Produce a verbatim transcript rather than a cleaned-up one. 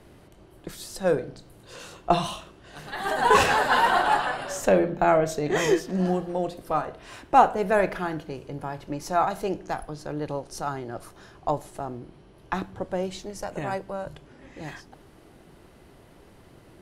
It was so, oh, so embarrassing. I was mortified. But they very kindly invited me, so I think that was a little sign of, of um, approbation. Is that the yeah. right word? Yes.